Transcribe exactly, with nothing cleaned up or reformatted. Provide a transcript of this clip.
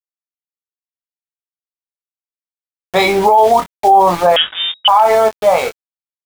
They rode for the entire day.